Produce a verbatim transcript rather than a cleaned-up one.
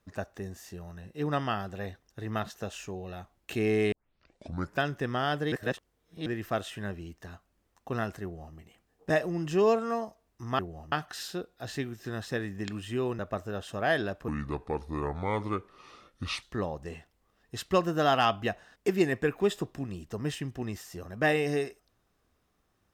attenzione, e una madre rimasta sola che, come tante madri, deve rifarsi una vita con altri uomini. Beh, un giorno Max, a seguito di una serie di delusioni da parte della sorella e poi da parte della madre, esplode esplode dalla rabbia e viene per questo punito, messo in punizione. Beh,